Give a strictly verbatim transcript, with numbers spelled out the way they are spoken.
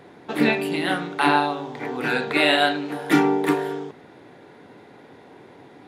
Pick him out again.